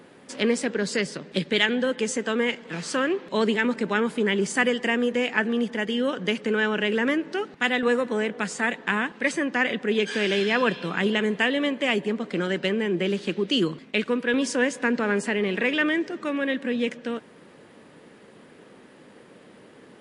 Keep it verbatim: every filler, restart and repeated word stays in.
en ese proceso, esperando que se tome razón o digamos que podamos finalizar el trámite administrativo de este nuevo reglamento para luego poder pasar a presentar el proyecto de ley de aborto. Ahí lamentablemente hay tiempos que no dependen del Ejecutivo. El compromiso es tanto avanzar en el reglamento como en el proyecto.